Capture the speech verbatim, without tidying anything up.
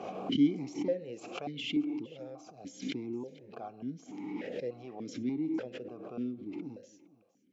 He extended his friendship to us as fellow Ghanaians, and he was very comfortable with us.